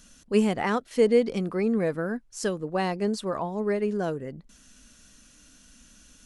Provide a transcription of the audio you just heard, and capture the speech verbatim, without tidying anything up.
We had outfitted in Green River, so the wagons were already loaded.